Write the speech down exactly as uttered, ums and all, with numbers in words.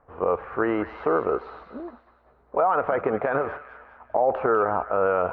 a free service. Well, and if I can kind of alter uh,